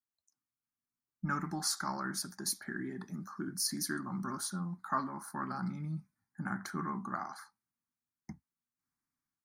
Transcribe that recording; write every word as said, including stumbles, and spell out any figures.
Notable scholars of this period include Cesare Lombroso, Carlo Forlanini, and Arturo Graf.